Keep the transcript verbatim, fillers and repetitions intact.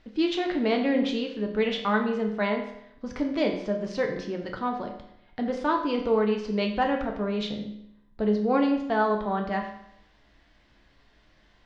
The future commander-in-chief of the British armies in France was convinced of the certainty of the conflict, and besought the authorities to make better preparation, but his warnings fell upon deaf